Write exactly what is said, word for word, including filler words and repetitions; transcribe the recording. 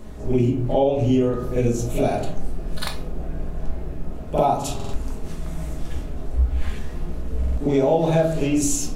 We all hear it is flat. But we all have these